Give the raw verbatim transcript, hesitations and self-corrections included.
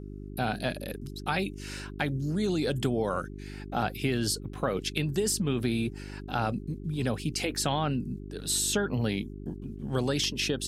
Uh, I I really adore uh, his approach. In this movie, um, you know, he takes on certainly relationships